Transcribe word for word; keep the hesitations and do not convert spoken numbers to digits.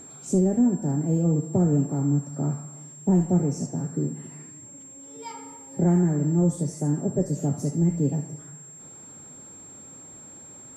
Siellä rantaan ei ollut paljonkaan matkaa, vain parisataa kyynärää. Rannalle noustessaan opetuslapset näkivät,